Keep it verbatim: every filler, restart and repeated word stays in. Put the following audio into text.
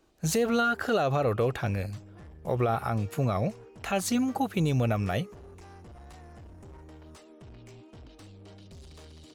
जेब्ला खोला भारताव थाङो, अब्ला आं फुंआव थाजिम कफिनि मोनामनाय